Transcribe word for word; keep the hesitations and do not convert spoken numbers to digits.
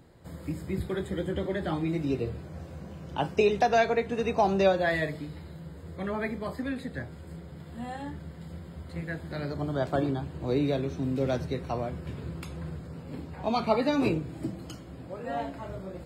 Piece piece করে ছোট ছোট করে চাউমিনে দিয়ে দেবে। আর তেলটা দয়া করে একটু যদি কম দেওয়া যায় আর কি, কোনোভাবে কি পসিবল সেটা? হ্যাঁ ঠিক আছে, তাহলে তো কোনো ব্যাপারই না, হয়েই গেল সুন্দর আজকের খাবার। ও মা খাবে চাউমিন?